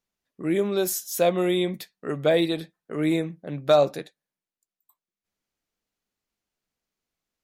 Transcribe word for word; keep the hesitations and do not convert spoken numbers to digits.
Reamless, semi-reamed, rebated, ream and belted.